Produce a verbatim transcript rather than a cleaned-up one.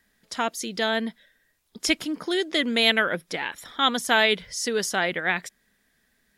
autopsy done to conclude the manner of death, homicide, suicide, or accident.